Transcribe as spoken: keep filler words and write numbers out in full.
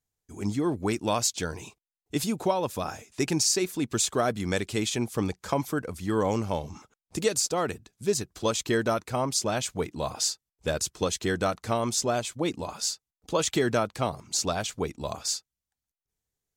in your weight loss journey. If you qualify, they can safely prescribe you medication from the comfort of your own home. To get started, visit plushcare.com slash weight loss. That's plushcare.com slash weight loss. plushcare.com slash weight loss.